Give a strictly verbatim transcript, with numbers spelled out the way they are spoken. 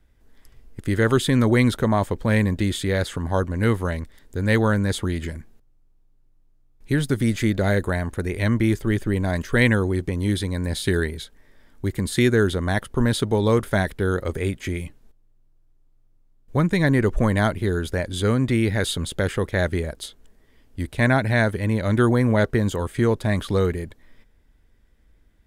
If you've ever seen the wings come off a plane in D C S from hard maneuvering, then they were in this region. Here's the V G diagram for the M B three thirty-nine trainer we've been using in this series. We can see there's a max permissible load factor of eight G. One thing I need to point out here is that Zone D has some special caveats. You cannot have any underwing weapons or fuel tanks loaded.